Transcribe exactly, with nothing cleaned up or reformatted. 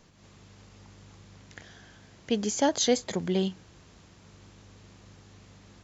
пятьдесят шесть рублей